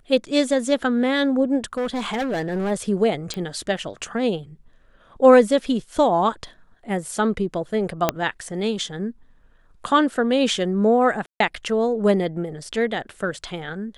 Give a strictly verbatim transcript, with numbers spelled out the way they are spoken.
It is as if a man wouldn't go to heaven unless he went in a special train, or as if he thought, as some people think about vaccination, confirmation more effectual when administered at first hand